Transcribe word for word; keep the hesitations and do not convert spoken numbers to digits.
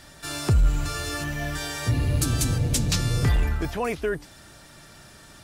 The twenty thirteen